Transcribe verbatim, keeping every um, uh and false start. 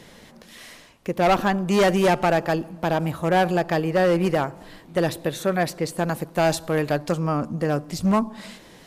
que trabajan día a día para, para mejorar la calidad de vida de las personas que están afectadas por el trastorno del autismo.